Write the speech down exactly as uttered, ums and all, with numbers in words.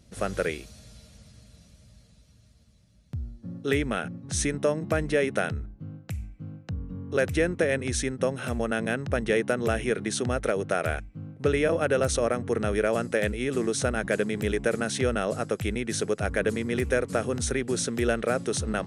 infanteri. lima. Sintong Panjaitan. Letjen T N I Sintong Hamonangan Panjaitan lahir di Sumatera Utara. Beliau adalah seorang purnawirawan T N I lulusan Akademi Militer Nasional atau kini disebut Akademi Militer tahun seribu sembilan ratus enam